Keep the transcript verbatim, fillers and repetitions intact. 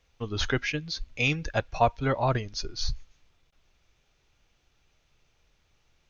descriptions aimed at popular audiences.